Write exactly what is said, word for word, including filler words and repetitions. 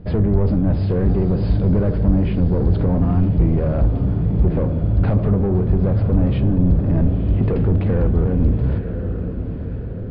Surgery wasn't necessary. Gave us a good explanation of what was going on. We uh, we felt comfortable with his explanation, and, and he took good care of her. And